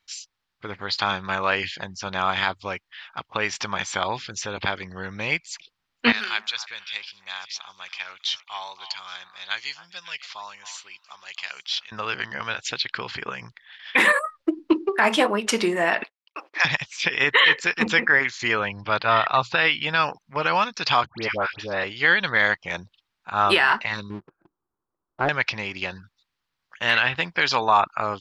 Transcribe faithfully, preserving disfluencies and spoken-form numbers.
for the first time in my life, and so now I have like a place to myself instead of having roommates. And Mm-hmm. I've just been taking naps on my couch all the time, and I've even been like falling asleep on my couch in the living room, and it's such a cool feeling. I can't wait to do that. It's it, it's a, it's a great feeling, but uh, I'll say, you know, what I wanted to talk to you about today. You're an American, um, Yeah. and I'm a Canadian. And I think there's a lot of